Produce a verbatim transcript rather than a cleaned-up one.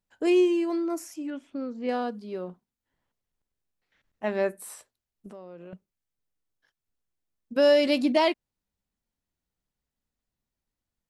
Ay onu nasıl yiyorsunuz ya diyor. Evet. Doğru. Böyle gider